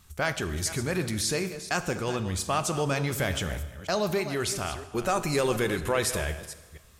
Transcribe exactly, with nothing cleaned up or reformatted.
Factories committed to safe, ethical, and responsible manufacturing. Elevate your style without the elevated price tag.